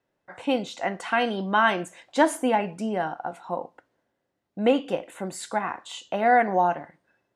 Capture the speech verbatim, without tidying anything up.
pinched and tiny minds, just the idea of hope. Make it from scratch, air and water.